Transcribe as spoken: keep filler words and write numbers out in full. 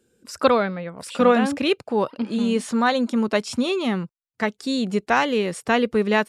Вскроем ее, в общем, Вскроем да? скрипку угу. и с маленьким уточнением, какие детали стали появляться